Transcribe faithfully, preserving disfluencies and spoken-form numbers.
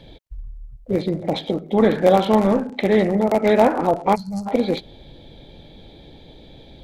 Les infraestructures de la zona creen una barrera al pas d'altres estats.